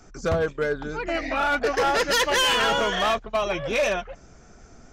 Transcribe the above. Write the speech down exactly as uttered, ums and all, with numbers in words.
Sorry, brethren. Fucking Malcolm out. Malcolm out like, yeah.